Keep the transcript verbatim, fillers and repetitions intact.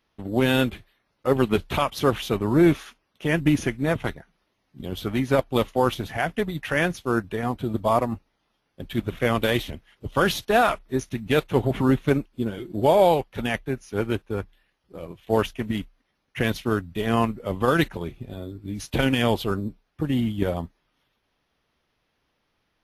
wind over the top surface of the roof can be significant. You know, so these uplift forces have to be transferred down to the bottom and to the foundation. The first step is to get the roof and, you know, wall connected so that the uh, force can be transferred down uh, vertically. Uh, these toenails are pretty um,